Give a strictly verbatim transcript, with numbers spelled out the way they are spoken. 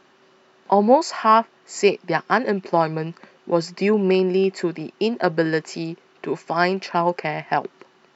almost half said their unemployment was due mainly to the inability to find childcare help